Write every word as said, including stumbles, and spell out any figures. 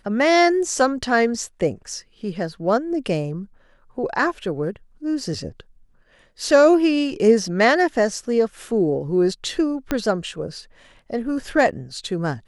A man sometimes thinks he has won the game who afterward loses it. So he is manifestly a fool who is too presumptuous and who threatens too much.